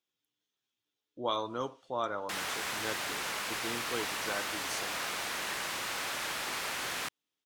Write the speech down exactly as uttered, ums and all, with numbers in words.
While no plot elements are connected, the gameplay is exactly the same.